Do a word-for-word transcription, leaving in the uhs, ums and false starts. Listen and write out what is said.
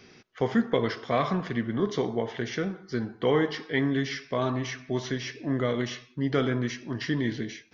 Verfügbare Sprachen für die Benutzeroberfläche sind Deutsch, Englisch, Spanisch, Russisch, Ungarisch, Niederländisch und Chinesisch.